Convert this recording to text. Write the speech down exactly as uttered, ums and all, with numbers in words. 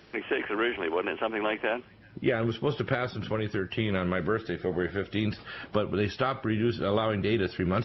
twenty-six originally, wasn't it? Something like that? Yeah, it was supposed to pass in twenty thirteen on my birthday, February fifteenth, but they stopped reducing, allowing data three months